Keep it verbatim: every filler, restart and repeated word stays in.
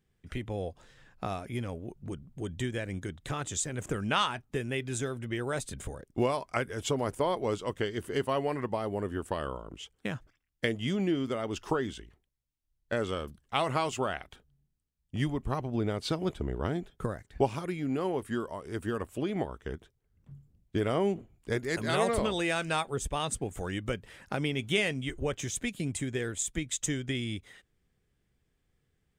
people, uh, you know, would would do that in good conscience. And if they're not, then they deserve to be arrested for it. Well, I, so my thought was, okay, if, if I wanted to buy one of your firearms, yeah, and you knew that I was crazy as a outhouse rat, you would probably not sell it to me, right? Correct. Well, how do you know if you're if you're at a flea market, you know? It, it, I mean, I ultimately, know. I'm not responsible for you. But, I mean, again, you, what you're speaking to there speaks to the